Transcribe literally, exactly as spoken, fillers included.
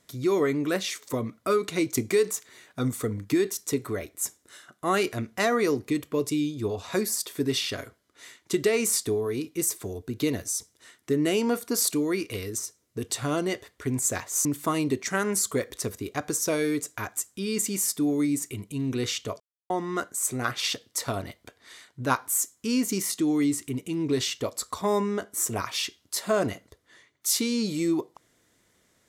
your English from okay to good and from good to great. I am Ariel Goodbody, your host for this show. Today's story is for beginners. The name of the story is The Turnip Princess. You can find a transcript of the episode at easystoriesinenglish.com slash turnip. That's easystoriesinenglish.com slash turnip. T U